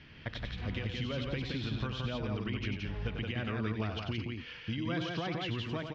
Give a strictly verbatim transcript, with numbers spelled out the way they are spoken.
against U S bases and personnel in the region that began early last week. The U S strikes reflect